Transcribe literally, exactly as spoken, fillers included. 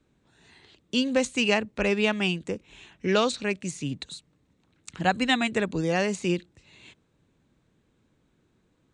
investigar previamente los requisitos. Rápidamente le pudiera decir